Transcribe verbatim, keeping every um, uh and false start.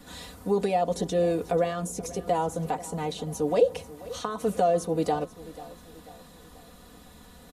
we'll be able to do around sixty thousand vaccinations a week. Half of those will be done